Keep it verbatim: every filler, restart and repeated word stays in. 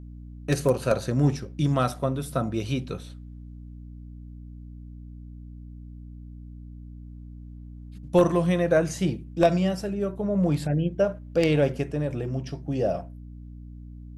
esforzarse mucho, y más cuando están viejitos. Por lo general sí, la mía ha salido como muy sanita, pero hay que tenerle mucho cuidado.